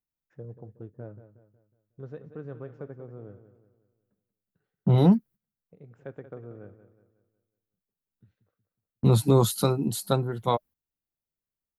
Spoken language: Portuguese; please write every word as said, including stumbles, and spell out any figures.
Isso é muito complicado. Mas, é- por exemplo, em que site é que estás a ver? Hum? Em que site é que estás a ver? No, no stand, no stand virtual.